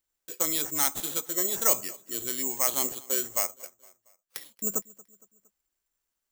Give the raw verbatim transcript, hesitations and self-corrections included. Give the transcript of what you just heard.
to nie znaczy, że tego nie zrobię, jeżeli uważam, że to jest warte. No to